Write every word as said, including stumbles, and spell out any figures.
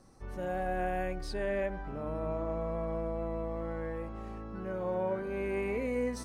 Thanks employ, no